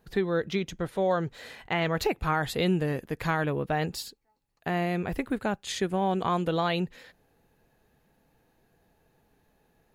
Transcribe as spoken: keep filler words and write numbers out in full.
who were due to perform um, or take part in the, the Carlow event. Um, I think we've got Siobhan on the line.